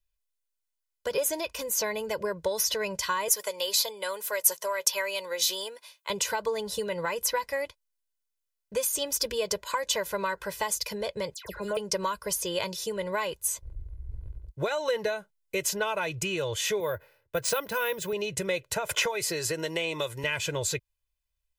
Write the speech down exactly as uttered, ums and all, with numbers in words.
But isn't it concerning that we're bolstering ties with a nation known for its authoritarian regime and troubling human rights record? This seems to be a departure from our professed commitment to promoting democracy and human rights. Well, Linda, it's not ideal, sure, but sometimes we need to make tough choices in the name of national security.